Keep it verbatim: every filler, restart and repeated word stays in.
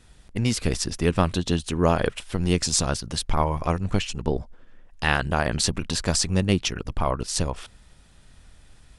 In these cases, the advantages derived from the exercise of this power are unquestionable, and I am simply discussing the nature of the power itself.